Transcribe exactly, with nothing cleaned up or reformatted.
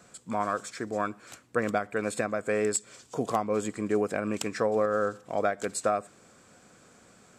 Monarchs, Treeborn, bring them back during the standby phase. Cool combos you can do with enemy controller, all that good stuff.